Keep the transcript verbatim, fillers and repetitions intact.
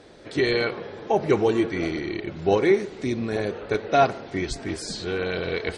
Και όποιο πολίτη μπορεί, την Τετάρτη στις